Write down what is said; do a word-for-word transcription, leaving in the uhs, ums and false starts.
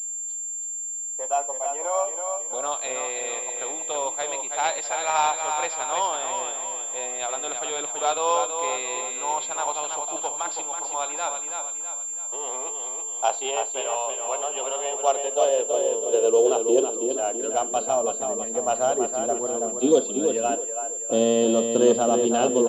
¿Qué tal, compañero? Bueno, eh, os pregunto, Jaime, quizás esa es la sorpresa, ¿no? Eh, eh, hablando del fallo del jurado, que no se han agotado esos cupos máximos por modalidad. Uh-huh. Así es, pero bueno, yo creo que el cuarteto es desde luego una acierto. O sea, creo que han pasado los que tenían que pasar y estoy de acuerdo contigo. Si no llegan eh, los tres a la final, pues